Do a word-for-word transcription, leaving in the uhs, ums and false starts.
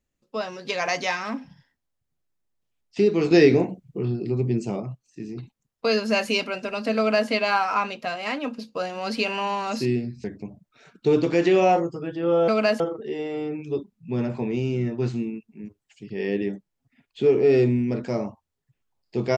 Podemos llegar allá. Sí, por eso te digo, por eso es lo que pensaba. Sí, sí. Pues, o sea, si de pronto no se logra hacer a, a mitad de año, pues podemos irnos, Sí, exacto. Toca, toca llevar, toca llevar logra eh, lo- buena comida, pues un, un refrigerio. Su- eh, mercado. Toca